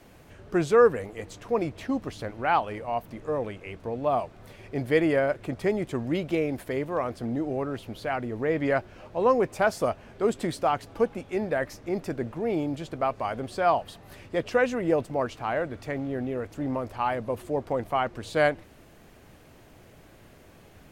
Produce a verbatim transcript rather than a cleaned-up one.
preserving its twenty-two percent rally off the early April low. NVIDIA continued to regain favor on some new orders from Saudi Arabia. Along with Tesla, those two stocks put the index into the green just about by themselves. Yet Treasury yields marched higher, the ten-year near a three-month high above four point five percent.